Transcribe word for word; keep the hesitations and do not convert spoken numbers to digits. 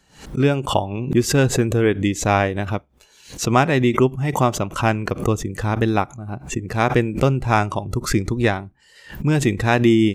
เรื่องของ user centered design นะครับ Smart ไอ ดี Group ให้ความสำคัญกับตัวสินค้าเป็นหลักนะฮะสินค้าเป็นต้นทางของทุกสิ่งทุกอย่างเมื่อสินค้าดี